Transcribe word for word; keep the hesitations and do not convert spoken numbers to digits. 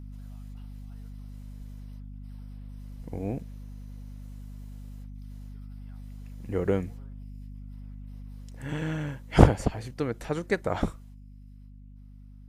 오, 여름. 야, 사십 도면 타 죽겠다.